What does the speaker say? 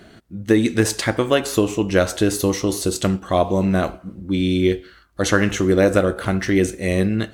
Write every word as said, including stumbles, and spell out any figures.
the this type of like social justice, social system problem that we are starting to realize that our country is in